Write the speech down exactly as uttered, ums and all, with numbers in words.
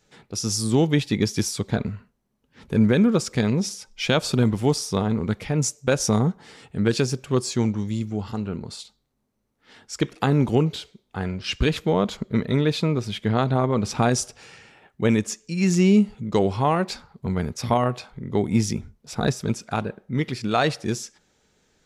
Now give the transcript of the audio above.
dass es so wichtig ist, dies zu kennen. Denn wenn du das kennst, schärfst du dein Bewusstsein und erkennst besser, in welcher Situation du wie wo handeln musst. Es gibt einen Grund, ein Sprichwort im Englischen, das ich gehört habe, und das heißt, when it's easy, go hard, und when it's hard, go easy. Das heißt, wenn es wirklich leicht ist,